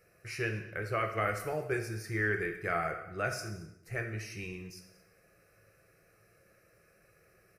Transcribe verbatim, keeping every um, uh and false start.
So I've got a small business here. They've got less than ten machines.